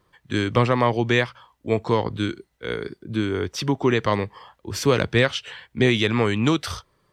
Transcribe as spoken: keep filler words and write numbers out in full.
de Benjamin Robert ou encore de, euh, de Thibaut Collet pardon, au saut à la perche, mais également une autre